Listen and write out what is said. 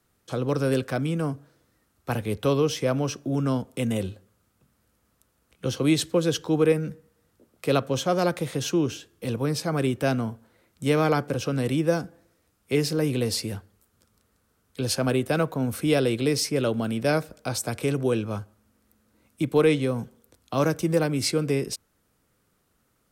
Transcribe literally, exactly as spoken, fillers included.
al borde del camino, para que todos seamos uno en Él. Los obispos descubren que la posada a la que Jesús, el buen samaritano, lleva a la persona herida es la Iglesia. El samaritano confía a la Iglesia y a la humanidad hasta que Él vuelva, y por ello ahora tiene la misión de